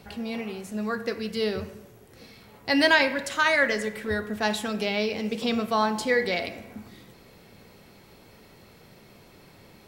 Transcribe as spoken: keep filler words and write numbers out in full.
communities and the work that we do. And then I retired as a career professional gay and became a volunteer gay.